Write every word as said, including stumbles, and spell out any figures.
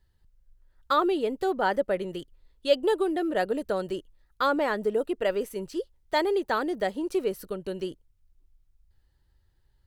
ఆమె ఎంతో బాధపడింది. యజ్ఞగుండం రగులుతోంది. ఆమె అందులోకి ప్రవేశించి, తనని తాను దహించి వేసుకుంటుంది.